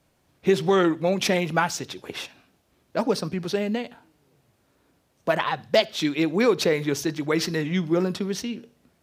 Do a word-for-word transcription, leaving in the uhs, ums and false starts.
His word won't change my situation. That's what some people are saying there. But I bet you it will change your situation if you're willing to receive it.